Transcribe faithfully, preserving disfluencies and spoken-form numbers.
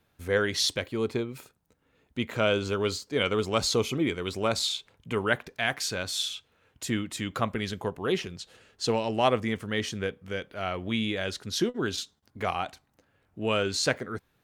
very speculative because there was, you know, there was less social media. There was less direct access to to companies and corporations. So a lot of the information that that uh, we as consumers got was second or